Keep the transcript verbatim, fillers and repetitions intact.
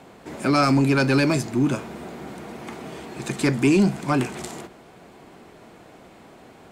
Ela, a mangueira dela é mais dura. Essa aqui é bem, olha.